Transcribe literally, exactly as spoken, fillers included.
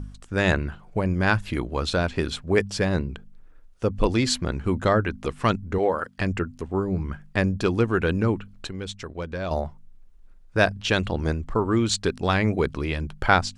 Then, when Matthew was at his wit's end, the policeman who guarded the front door entered the room and delivered a note to Mister Waddell. That gentleman perused it languidly and passed